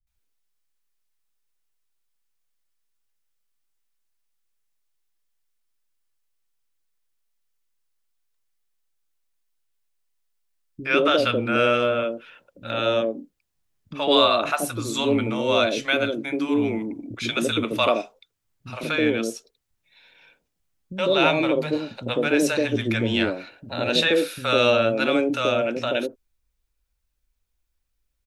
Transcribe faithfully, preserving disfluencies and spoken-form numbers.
يا ده يلا عشان طب آه، آه، آه، آه، هو هو حس حس بالظلم ان بالظلم ان هو هو اشمعنى اشمعنى الاتنين الاتنين دول دول ومش ومش الناس الناس اللي اللي في الفرح. الفرح. حرفيا حرفيا يا يس. اسطى. يلا يا يلا يا عم، عم ربنا ربنا ربنا ربنا يسهل يسهل للجميع. للجميع. انا انا شايف شايف آه، ان آه، ان انا انا وانت وانت نطلع نطلع.